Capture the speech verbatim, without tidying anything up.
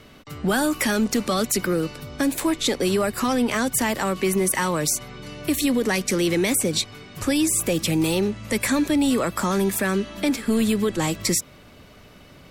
Welcome to Balta Group. Unfortunately, you are calling outside our business hours. If you would like to leave a message, please state your name, the company you are calling from, and who you would like to